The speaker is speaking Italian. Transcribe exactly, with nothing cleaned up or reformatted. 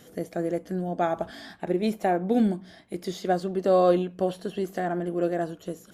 è stato eletto il nuovo Papa, apri Instagram, boom, e ti usciva subito il post su Instagram di quello che era successo.